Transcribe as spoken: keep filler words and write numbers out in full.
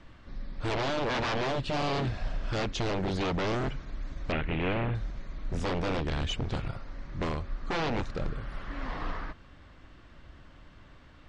همه آدمایی که هرچی امروز یه بار بقیه زنده نگهش میدارن با کار مختلف.